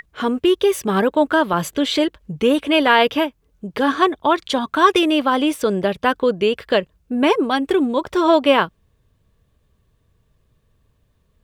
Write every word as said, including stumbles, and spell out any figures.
हम्पी के स्मारकों का वास्तुशिल्प देखने लायक है। गहन और चौंका देने वाली सुंदरता को देखकर मैं मंत्रमुग्ध हो गया।